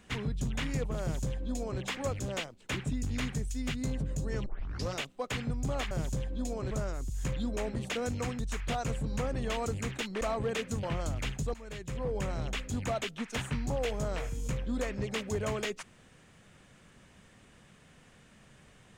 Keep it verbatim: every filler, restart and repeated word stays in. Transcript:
Who would you live on? You want a truck, huh? With T Vs and C Ds, rim, line, fucking them up, huh? You want a time? You won't be stunning on your partner some money orders and commit already to huh? Some of that draw, huh? You about to get you some more, huh? You that nigga with all that.